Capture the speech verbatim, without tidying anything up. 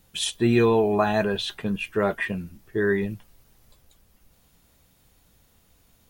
Steel lattice construction, period.